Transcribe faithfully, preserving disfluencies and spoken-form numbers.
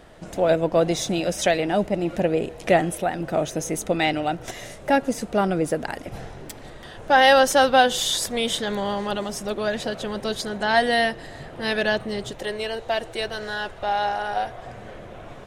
Tvoj ovogodišnji Australian Open i prvi Grand Slam, kao što si spomenula. Kakvi su planovi za dalje? Pa evo sad baš smišljamo, moramo se dogovoriti šta ćemo točno dalje. Najvjerojatnije ću trenirati par tjedana, pa